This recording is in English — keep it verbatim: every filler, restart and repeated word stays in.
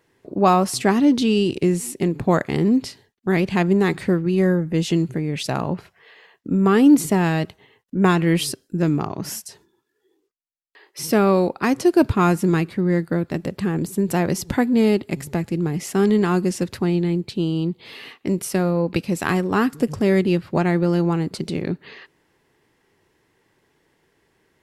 while strategy is important, right? Having that career vision for yourself, mindset matters the most. So I took a pause in my career growth at the time since I was pregnant, expected my son in August of twenty nineteen. And so because I lacked the clarity of what I really wanted to do,